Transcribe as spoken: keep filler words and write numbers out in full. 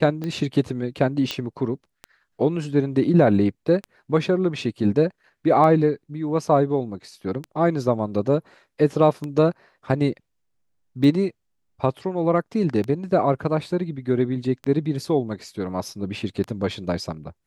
kendi şirketimi, kendi işimi kurup onun üzerinde ilerleyip de başarılı bir şekilde bir aile, bir yuva sahibi olmak istiyorum. Aynı zamanda da etrafımda hani beni patron olarak değil de beni de arkadaşları gibi görebilecekleri birisi olmak istiyorum aslında bir şirketin başındaysam da.